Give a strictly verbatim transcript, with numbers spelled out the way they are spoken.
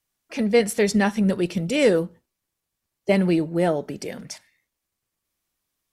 convinced there's nothing that we can do, then we will be doomed.